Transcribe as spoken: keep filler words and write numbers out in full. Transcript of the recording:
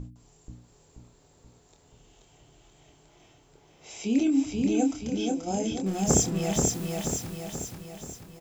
фильм фильм не желает мне смерть смерть смерть смерть